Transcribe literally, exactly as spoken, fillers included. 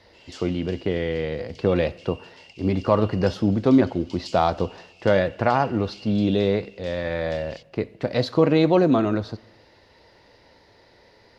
i suoi libri che, che ho letto, e mi ricordo che da subito mi ha conquistato, cioè tra lo stile eh, che cioè, è scorrevole ma non lo so.